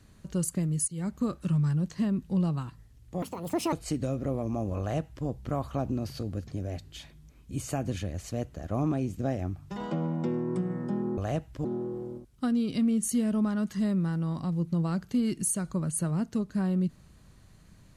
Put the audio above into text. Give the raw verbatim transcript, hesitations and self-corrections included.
To emisijako Romanothem Ulava. Poštovani slušalci, dobro vam ovo lepo, prohladno subotnje veče. Iz sadržaja Sveta Roma izdvajamo lepo. Ani emisija Romanothem ano avutnovakti sakova savato ka emi